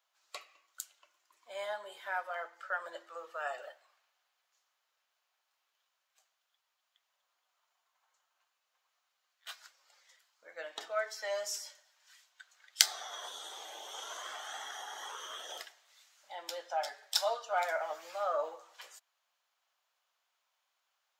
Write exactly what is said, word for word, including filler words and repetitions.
And we have our permanent blue violet. We're going to torch this. And with our blow dryer on low,